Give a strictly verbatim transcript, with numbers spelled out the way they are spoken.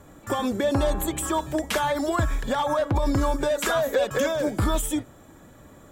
Comme bénédiction pour caille moi, Yahweh bon mon bébé. Et pour grand super